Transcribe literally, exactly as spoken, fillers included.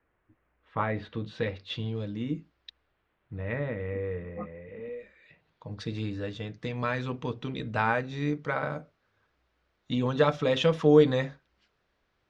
faz tudo certinho ali, né? É, como que se diz? A gente tem mais oportunidade para ir onde a flecha foi, né?